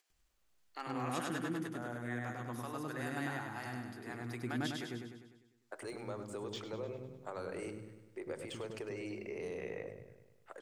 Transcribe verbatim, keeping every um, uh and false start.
انا ما اعرفش إن دايما تبقى يعني بعد ما بخلص بلاقيها مايعه، يعني يعني ما تجمدش كده. هتلاقيك ما بتزودش اللبن على ايه، بيبقى فيه شويه كده ايه،